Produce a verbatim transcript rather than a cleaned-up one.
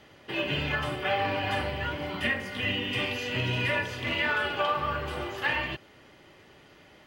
It's me, it's me, I'm